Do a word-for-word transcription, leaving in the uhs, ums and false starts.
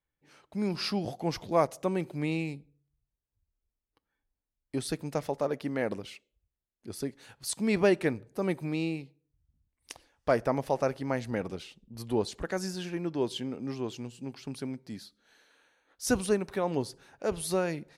Comi um churro com chocolate, também comi. Eu sei que me está a faltar aqui merdas. Eu sei que... Se comi bacon, também comi. Pai, está-me a faltar aqui mais merdas de doces. Por acaso exagerei no doces, nos doces, não, não costumo ser muito disso. Se abusei no pequeno almoço, abusei.